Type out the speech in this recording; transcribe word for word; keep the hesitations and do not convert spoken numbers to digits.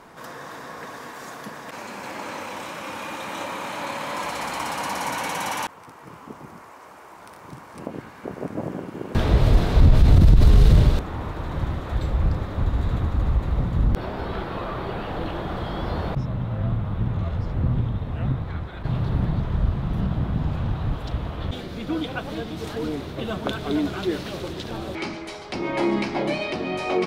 بدون حتى الذي يدخل الى هناك.